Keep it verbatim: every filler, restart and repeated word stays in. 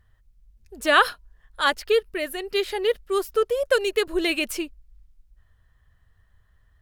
যাঃ! আজকের প্রেজেন্টেশনের প্রস্তুতিই তো নিতে ভুলে গেছি।